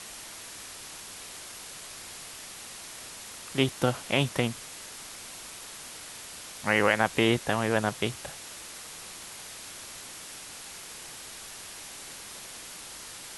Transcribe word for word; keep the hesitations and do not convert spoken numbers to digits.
Listo, Einstein. Muy buena pista, muy buena pista.